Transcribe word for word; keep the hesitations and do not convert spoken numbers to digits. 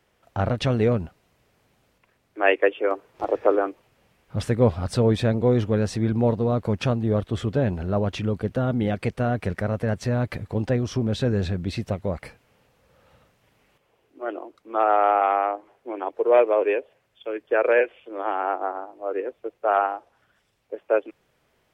Arratsaldeon. Bai, kaixo, arratsaldeon. Hasteko, atzo goizean goiz Guardia Zibil Mordoak Otxandio hartu zuten, lau atxiloketa, miaketak, elkarrateratzeak, konta iguzu mesedez bizitakoak. Bueno, ba, bueno, apur bat, ba hori ez. Zoritxarrez, ba, hori ez, ez da, ez da ez